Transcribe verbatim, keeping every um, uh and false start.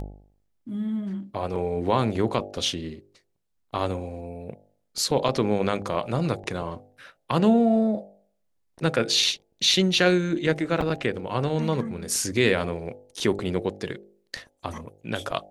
うん。あの、ワン良かったし、あの、そう、あともうなんか、なんだっけな。あの、なんかし死んじゃう役柄だけれども、あの女の子もね、はいはい。すげえ、あの、記憶に残ってる。あの、なんか、